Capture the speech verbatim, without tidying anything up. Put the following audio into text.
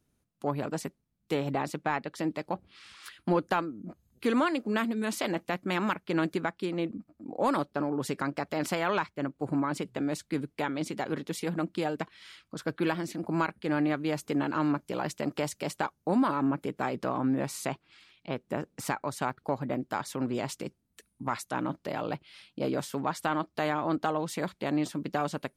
pohjalta se tehdään se päätöksenteko. Mutta kyllä mä oon niin kuin nähnyt myös sen, että meidän markkinointiväki niin on ottanut lusikan käteensä ja on lähtenyt puhumaan sitten myös kyvykkäämmin sitä yritysjohdon kieltä, koska kyllähän sen kun markkinoinnin ja viestinnän ammattilaisten keskeistä oma ammattitaitoa on myös se, että sä osaat kohdentaa sun viestit vastaanottajalle. Ja jos sun vastaanottaja on talousjohtaja, niin sun pitää osata